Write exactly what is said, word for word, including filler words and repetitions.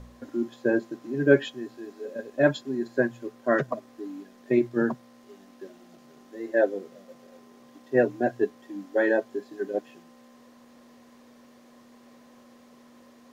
group says that the introduction is, is an absolutely essential part of the uh, paper, and uh, they have a, a detailed method to write up this introduction.